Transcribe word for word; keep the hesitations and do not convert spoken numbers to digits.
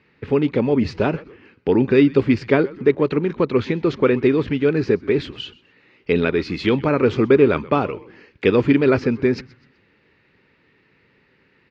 Telefónica Movistar por un crédito fiscal de cuatro mil cuatrocientos cuarenta y dos millones de pesos. En la decisión para resolver el amparo, quedó firme la sentencia